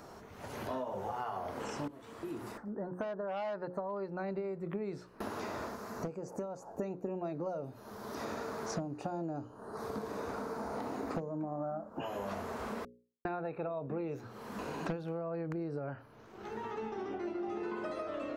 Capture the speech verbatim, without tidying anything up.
Oh wow, so much heat. Inside their hive, it's always ninety-eight degrees. They can still stink through my glove. So I'm trying to pull them all out. Oh. Now they could all breathe. There's where all your bees are.